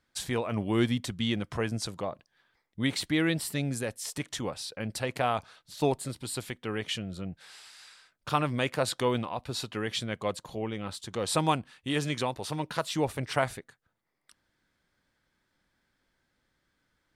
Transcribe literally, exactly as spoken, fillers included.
feel unworthy to be in the presence of God. We experience things that stick to us and take our thoughts in specific directions and kind of make us go in the opposite direction that God's calling us to go. Someone, here's an example, someone cuts you off in traffic.